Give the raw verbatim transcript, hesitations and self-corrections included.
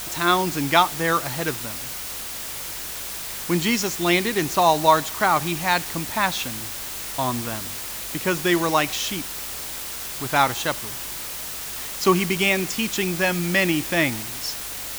towns and got there ahead of them. When Jesus landed and saw a large crowd, he had compassion on them because they were like sheep without a shepherd. So he began teaching them many things.